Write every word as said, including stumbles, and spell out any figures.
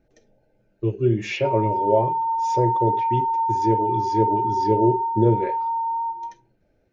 Rue Charles Roy, cinquante-huit, zéro zéro zéro Nevers